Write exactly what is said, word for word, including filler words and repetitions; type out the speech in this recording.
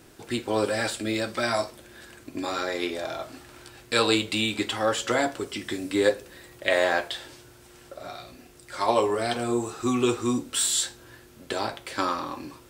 People that ask me about my uh, L E D guitar strap, which you can get at um, Colorado Hula Hoops dot com.